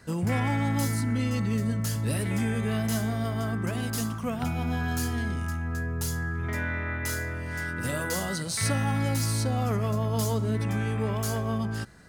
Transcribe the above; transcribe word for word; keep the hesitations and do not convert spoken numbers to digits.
The world's meaning that you're gonna break and cry. There was a song of sorrow that we were